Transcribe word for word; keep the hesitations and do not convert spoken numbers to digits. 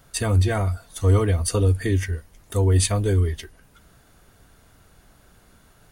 向架左右两侧的配置都为相对位置。